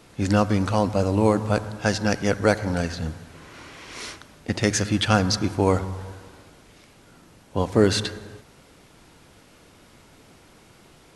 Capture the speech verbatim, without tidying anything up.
He's now being called by the Lord, but has not yet recognized him. It takes a few times before, well, first,